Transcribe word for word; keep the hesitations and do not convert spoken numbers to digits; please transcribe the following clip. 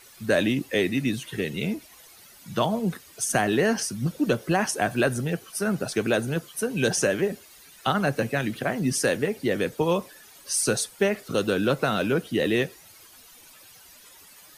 d'aller aider les Ukrainiens. Donc, ça laisse beaucoup de place à Vladimir Poutine, parce que Vladimir Poutine le savait. En attaquant l'Ukraine, il savait qu'il n'y avait pas ce spectre de l'OTAN-là qui allait